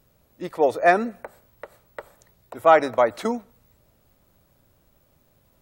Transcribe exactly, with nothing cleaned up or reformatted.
equals n divided by two